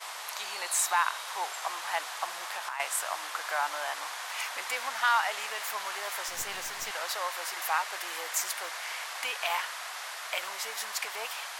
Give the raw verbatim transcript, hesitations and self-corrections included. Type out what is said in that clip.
give hende et svar på, om, han, om hun kan rejse, om hun kan gøre noget andet. Men det, hun har alligevel formuleret for sig selv, og sådan set også over for sin far på det her tidspunkt, det er, at hun, hvis hun skal væk